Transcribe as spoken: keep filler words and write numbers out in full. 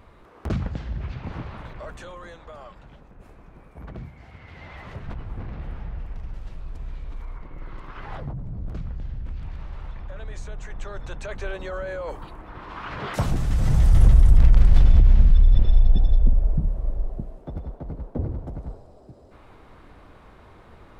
Artillery inbound. Enemy sentry turret detected in your A O.